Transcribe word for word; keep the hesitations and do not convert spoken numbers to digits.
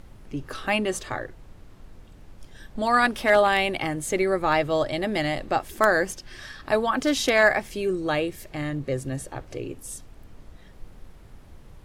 the kindest heart. More on Caroline and City Revival in a minute, but first, I want to share a few life and business updates.